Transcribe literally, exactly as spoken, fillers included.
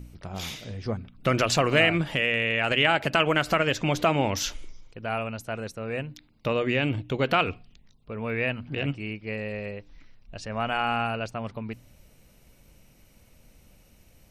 Eh, Joan. Doncs el saludem. Eh, Adrià, ¿qué tal? Buenas tardes, ¿cómo estamos? ¿Qué tal? Buenas tardes, ¿todo bien? Todo bien. ¿Tú qué tal? Pues muy bien. bien. Aquí que la semana la estamos convirtiendo